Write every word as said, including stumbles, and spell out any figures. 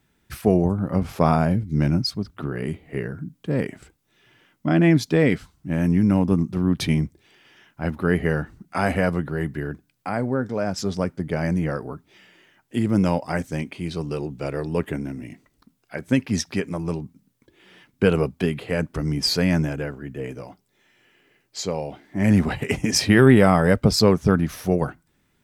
Four of Five Minutes with Gray Hair Dave. My name's Dave, and you know the, the routine. I have gray hair. I have a gray beard. I wear glasses like the guy in the artwork, even though I think he's a little better looking than me. I think he's getting a little bit of a big head from me saying that every day, though. So, anyways, here we are, episode thirty-four.